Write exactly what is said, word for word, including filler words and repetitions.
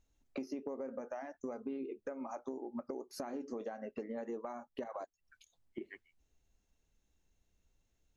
किसी को अगर बताएं तो अभी एकदम हाथों मतलब उत्साहित हो जाने के लिए, अरे वाह क्या बात है।